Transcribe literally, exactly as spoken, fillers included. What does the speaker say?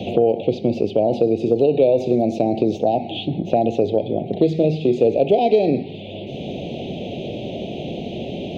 for Christmas as well. So this is a little girl sitting on Santa's lap. Santa says, "What do you want for Christmas?" She says, "A dragon."